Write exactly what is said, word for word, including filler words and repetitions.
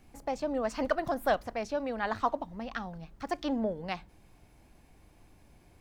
สเปเชียลมิลฉันก็เป็นคนเสิร์ฟสเปเชียลมิลนะแล้วเขาก็บอกไม่เอาไงเขาจะกินหมูไง